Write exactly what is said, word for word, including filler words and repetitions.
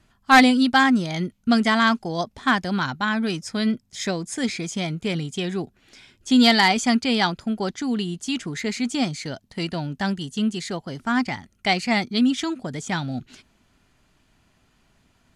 二零一八年，孟加拉国帕德马巴瑞村首次实现电力接入。近年来，像这样通过助力基础设施建设，推动当地经济社会发展，改善人民生活的项目